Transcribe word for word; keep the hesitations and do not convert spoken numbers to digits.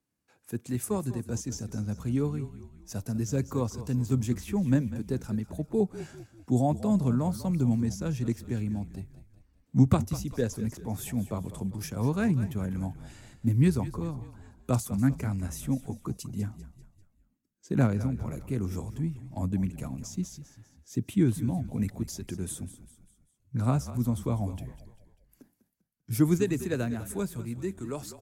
Faites l'effort de dépasser certains a priori, certains désaccords, certaines objections, même peut-être à mes propos, pour entendre l'ensemble de mon message et l'expérimenter. Vous participez à son expansion par votre bouche à oreille, naturellement, mais mieux encore, par son incarnation au quotidien. C'est la raison pour laquelle aujourd'hui, en deux mille quarante-six, c'est pieusement qu'on écoute cette leçon. Grâce vous en soit rendue. Je vous ai laissé la dernière fois sur l'idée que lorsqu'on